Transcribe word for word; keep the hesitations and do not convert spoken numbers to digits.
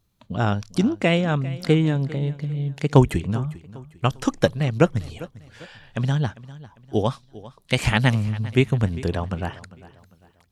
Ờ, chính cái, ờm, cái, ơ, cái cái cái câu chuyện đó nó thức tỉnh em rất là nhiều. Em mới nói là "Ủa, cái khả năng viết của mình từ đâu mà ra?"